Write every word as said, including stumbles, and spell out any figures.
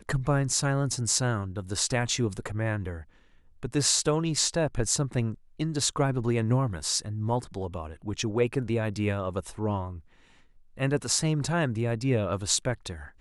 combined silence and sound of the statue of the commander, but this stony step had something indescribably enormous and multiple about it, which awakened the idea of a throng, and at the same time the idea of a specter.